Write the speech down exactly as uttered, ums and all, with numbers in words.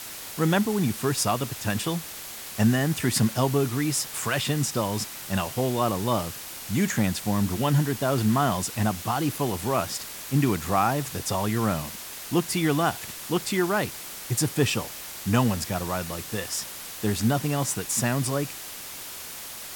Remember when you first saw the potential? And then, through some elbow grease, fresh installs, and a whole lot of love, you transformed one hundred thousand miles and a body full of rust into a drive that's all your own. Look to your left. Look to your right. It's official. No one's got a ride like this. There's nothing else that sounds like